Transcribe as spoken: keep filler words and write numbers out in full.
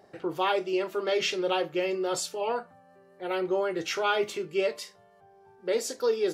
provide the information that I've gained thus far, and I'm going to try to get basically as